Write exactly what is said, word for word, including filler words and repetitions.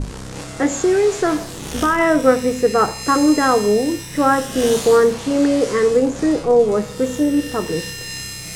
A series of biographies about Tang Da-Wu, Chua Chi Guan Jimmy, and Winston Oh was recently published.